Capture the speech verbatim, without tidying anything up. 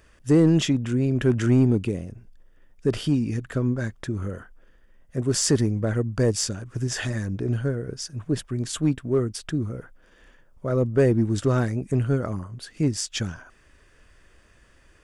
Then she dreamed her dream again, that he had come back to her, and was sitting by her bedside with his hand in hers and whispering sweet words to her, while a baby was lying in her arms, his child.